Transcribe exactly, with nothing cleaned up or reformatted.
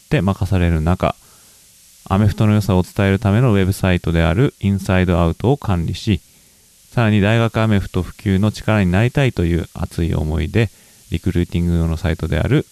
って任される中、アメフトの良さを伝えるためのウェブサイトであるインサイドアウトを管理し、さらに大学アメフト普及の力になりたいという熱い思いで、リクルーティング用のサイトである